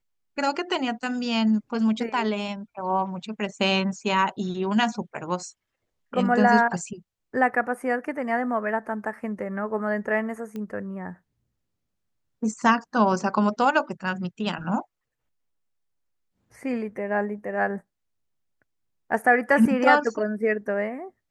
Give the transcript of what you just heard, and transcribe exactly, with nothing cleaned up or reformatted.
Creo que tenía también pues mucho Sí, talento, mucha presencia y una super voz. como Entonces, la, pues sí, la capacidad que tenía de mover a tanta gente, ¿no? Como de entrar en esa sintonía. exacto, o sea, como todo lo que transmitía, ¿no? Sí, literal, literal. Hasta ahorita sí iría a tu Entonces, concierto, ¿eh?